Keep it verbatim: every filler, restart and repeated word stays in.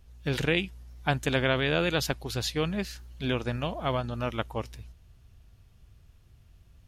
El rey, ante la gravedad de las acusaciones, le ordenó abandonar la corte.